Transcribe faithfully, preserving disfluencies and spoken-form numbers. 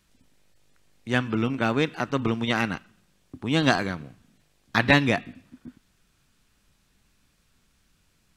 yang belum kawin atau belum punya anak? Punya nggak kamu? Ada nggak?